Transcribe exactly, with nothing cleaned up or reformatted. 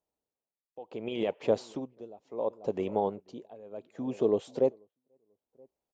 Poche miglia più a sud la flotta dei Monti aveva chiuso lo stretto